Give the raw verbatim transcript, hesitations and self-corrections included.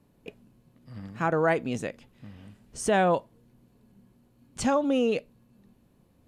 mm-hmm. how to write music. Mm-hmm. So tell me,